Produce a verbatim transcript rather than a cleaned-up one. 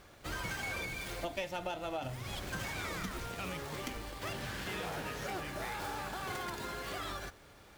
Oke, sabar, sabar.